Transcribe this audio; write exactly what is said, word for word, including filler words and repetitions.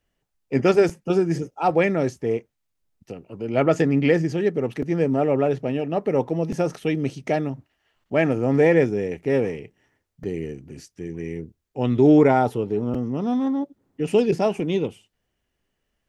Entonces, entonces dices, ah, bueno, este, le hablas en inglés y dices, oye, pero pues, ¿qué tiene de malo hablar español? No, pero ¿cómo dices que soy mexicano? Bueno, ¿de dónde eres? ¿De qué? De, de, de, este, de Honduras o de... No, no, no, no. Yo soy de Estados Unidos.